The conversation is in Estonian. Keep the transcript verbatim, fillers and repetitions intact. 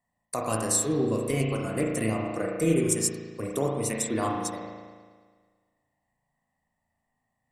tagades sujuva teekonna elektrijaama projekteerimisest kuni tootmiseks üleandmiseni.